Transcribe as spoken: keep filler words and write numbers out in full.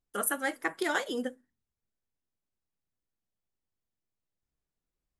Então, só vai ficar pior ainda.